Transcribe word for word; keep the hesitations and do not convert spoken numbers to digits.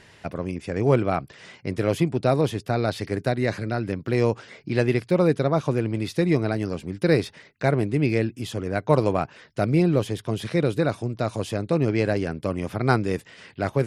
la provincia de Huelva. Entre los imputados está la secretaria general de Empleo y la directora de Trabajo del Ministerio en el año dos mil tres, Carmen Di Miguel y Soledad Córdoba. También los exconsejeros de la Junta, José Antonio Viera y Antonio Fernández. La juez